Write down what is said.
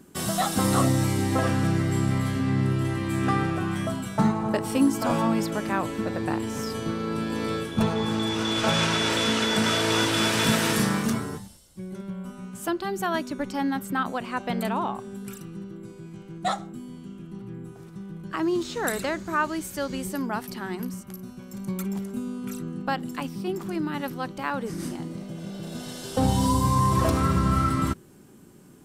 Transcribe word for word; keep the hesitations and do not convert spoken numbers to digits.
But things don't always work out for the best. Sometimes I like to pretend that's not what happened at all. I mean, sure, there'd probably still be some rough times. But I think we might have lucked out in the end.